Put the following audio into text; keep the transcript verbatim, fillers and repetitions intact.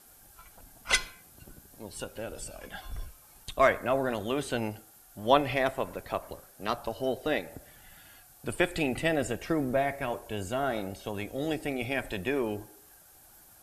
We'll set that aside. All right, now we're going to loosen one half of the coupler, not the whole thing. The fifteen ten is a true back out design, so the only thing you have to do